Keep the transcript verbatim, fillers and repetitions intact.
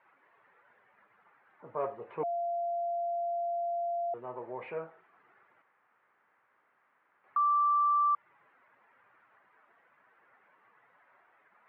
Above the tool, another washer.